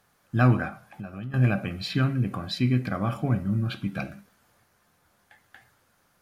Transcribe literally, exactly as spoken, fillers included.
Laura, la dueña de la pensión, le consigue trabajo en un hospital.